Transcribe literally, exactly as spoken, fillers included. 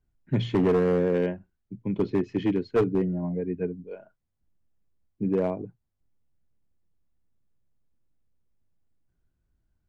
E scegliere appunto se Sicilia o Sardegna magari sarebbe l'ideale.